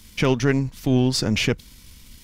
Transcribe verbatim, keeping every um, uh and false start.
children, fools, and ships